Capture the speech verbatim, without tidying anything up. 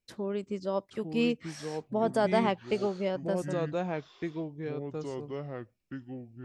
छोड़ी थी जॉब क्योंकि छोड़ी थी जॉब बहुत ज्यादा क्योंकि हेक्टिक हो गया था बहुत सब। ज्यादा हेक्टिक हो गया बहुत था सब ज्यादा हेक्टिक हो गया